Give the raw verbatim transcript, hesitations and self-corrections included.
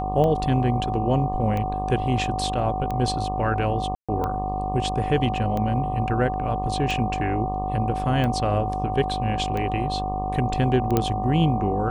all tending to the one point that he should stop at Missus Bardell's door, which the heavy gentleman, in direct opposition to and defiance of the vixenish ladies, contended was a green door